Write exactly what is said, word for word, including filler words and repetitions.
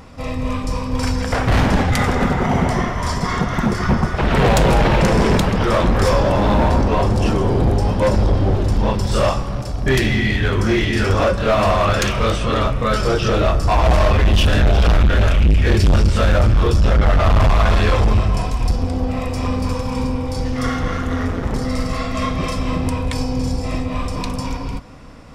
Vira vira hadrai prasvara prakajala avichaya shangana esmatsaya krutagana ayam